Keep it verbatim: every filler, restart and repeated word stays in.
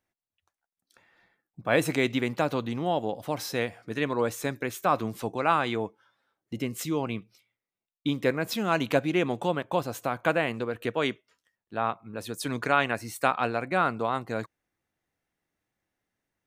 Un paese che è diventato di nuovo, forse vedremo lo è sempre stato, un focolaio di tensioni internazionali. Capiremo come, cosa sta accadendo, perché poi la, la situazione ucraina si sta allargando anche dal